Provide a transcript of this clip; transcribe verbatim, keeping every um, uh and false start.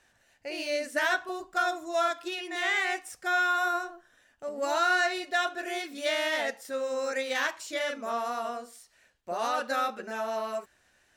I zapukał w okienecko, oj, dobry wieczór, jak się mos, podobno